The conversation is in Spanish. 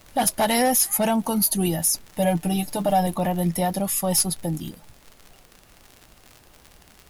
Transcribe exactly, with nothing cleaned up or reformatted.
Las paredes fueron construidas, pero el proyecto para decorar el teatro fue suspendido.